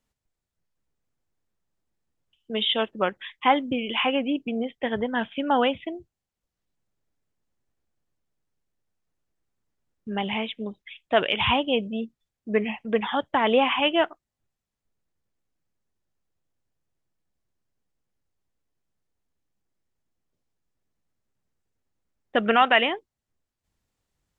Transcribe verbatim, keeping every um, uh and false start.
مش شرط برضه. هل ب- الحاجة دي بنستخدمها في مواسم؟ ملهاش موسم. طب الحاجة دي بن- بنحط عليها حاجة؟ طب بنقعد عليها؟